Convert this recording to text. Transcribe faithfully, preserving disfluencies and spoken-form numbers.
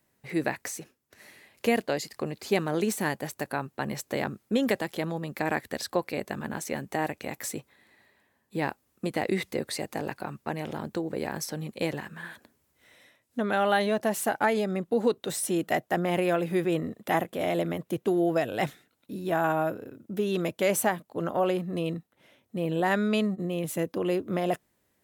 hyväksi. Kertoisitko nyt hieman lisää tästä kampanjasta ja minkä takia Moomin Characters kokee tämän asian tärkeäksi ja mitä yhteyksiä tällä kampanjalla on Tove Janssonin elämään? No me ollaan jo tässä aiemmin puhuttu siitä, että meri oli hyvin tärkeä elementti Tovelle ja viime kesä kun oli niin, niin lämmin, niin se tuli meille